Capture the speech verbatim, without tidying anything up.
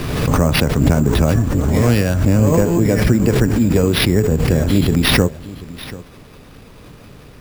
across that from time to time. Oh yeah. Yeah, we got we got three different egos here that uh, need to be stroked.